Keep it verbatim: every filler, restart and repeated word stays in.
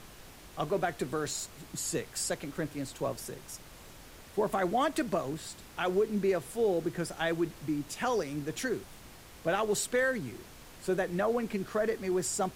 I'll go back to verse six, Second Corinthians twelve, six. For if I want to boast, I wouldn't be a fool because I would be telling the truth. But I will spare you so that no one can credit me with something